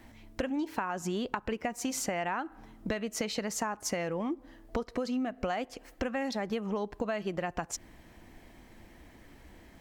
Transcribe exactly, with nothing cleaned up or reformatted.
První fází aplikací séra Bevice šedesát Serum podpoříme pleť v prvé řadě v hloubkové hydrataci.